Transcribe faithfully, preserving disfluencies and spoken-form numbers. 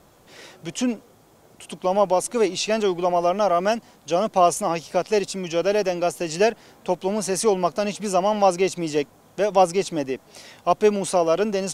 Bütün tutuklama, baskı ve işkence uygulamalarına rağmen canı pahasına hakikatler için mücadele eden gazeteciler toplumun sesi olmaktan hiçbir zaman vazgeçmeyecek ve vazgeçmedi. Happe Musaların, Deniz